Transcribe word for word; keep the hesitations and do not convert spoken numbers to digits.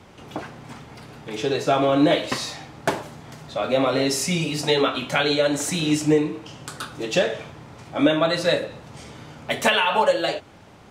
Make sure this salmon nice. So I get my little seasoning, my Italian seasoning. You check? I remember they said, I tell her about it like